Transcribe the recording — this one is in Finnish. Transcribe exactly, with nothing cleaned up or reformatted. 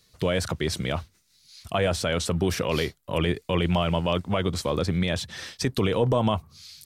tuo eskapismia ajassa, jossa Bush oli, oli, oli maailman vaikutusvaltaisin mies. Sitten tuli Obama,